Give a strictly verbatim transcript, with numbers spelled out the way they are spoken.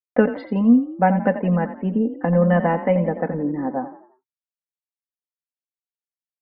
Tots cinc van patir martiri en una data indeterminada.